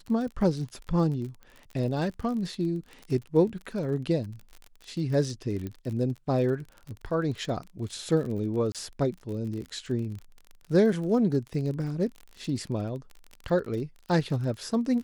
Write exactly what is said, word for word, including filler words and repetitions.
my presence upon you, and I promise you it won't occur again." She hesitated, and then fired a parting shot, which certainly was spiteful in the extreme. "There's one good thing about it," she smiled tartly. "I shall have something